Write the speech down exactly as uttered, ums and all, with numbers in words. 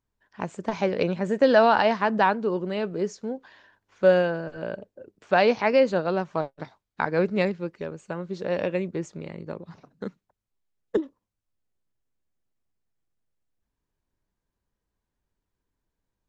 حسيتها حلوة، يعني حسيت اللي هو اي حد عنده اغنية باسمه ف في اي حاجة يشغلها في فرحه. عجبتني اوي الفكرة، بس انا مفيش اي اغاني باسمي يعني طبعا.